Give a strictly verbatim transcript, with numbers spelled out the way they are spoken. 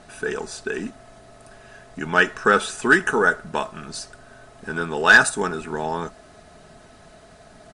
fail state. You might press three correct buttons, and then the last one is wrong.